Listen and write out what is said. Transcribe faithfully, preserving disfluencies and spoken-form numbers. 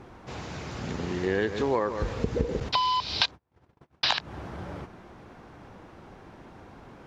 Get to work.